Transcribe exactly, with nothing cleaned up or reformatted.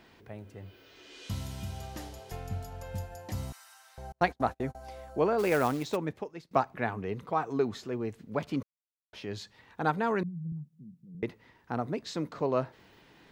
painting. Thanks, Matthew. Well, earlier on, you saw me put this background in quite loosely with wetting brushes, and I've now removed and I've mixed some colour